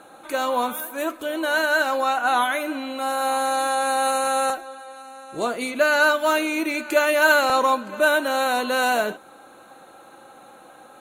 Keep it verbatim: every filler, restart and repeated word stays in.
وفقنا وأعنا وإلى غيرك يا ربنا لا